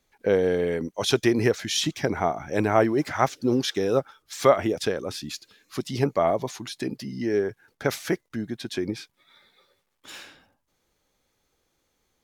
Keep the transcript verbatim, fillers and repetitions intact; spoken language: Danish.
Øh, og så den her fysik, han har. Han har jo ikke haft nogen skader før her til allersidst, fordi han bare var fuldstændig øh, perfekt bygget til tennis.